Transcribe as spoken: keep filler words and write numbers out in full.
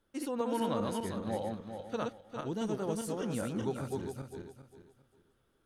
そうなものなんですけれども、ただ織田方はすぐにはいなかった。